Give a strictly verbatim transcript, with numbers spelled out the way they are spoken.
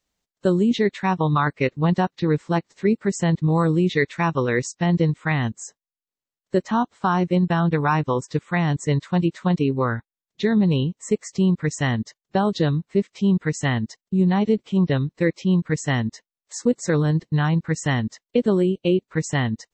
The leisure travel market went up to reflect three percent more leisure travelers spend in France. The top five inbound arrivals to France in twenty twenty were Germany, sixteen percent, Belgium, fifteen percent, United Kingdom, thirteen percent, Switzerland, nine percent, Italy, eight percent,